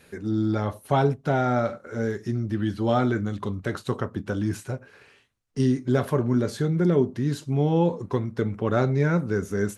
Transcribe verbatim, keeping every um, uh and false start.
la falta eh, individual en el contexto capitalista y la formulación del autismo contemporánea desde